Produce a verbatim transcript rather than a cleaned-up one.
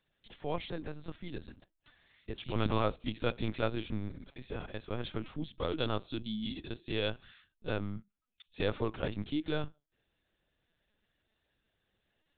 nicht vorstellen, dass es so viele sind. Jetzt schon, du hast, wie gesagt, den klassischen, ist ja erst war schon Fußball, dann hast du die sehr, ähm, sehr erfolgreichen Kegler.